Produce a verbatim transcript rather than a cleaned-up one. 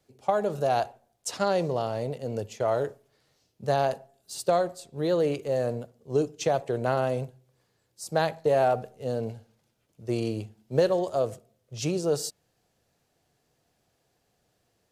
Part of that timeline in the chart that starts really in Luke chapter nine, smack dab in the middle of Jesus'